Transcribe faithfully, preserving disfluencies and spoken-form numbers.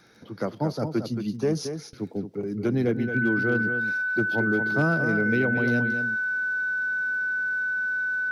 En tout cas, France, à petite vitesse, il faut qu'on peut donner l'habitude aux jeunes de prendre le train, et le meilleur moyen de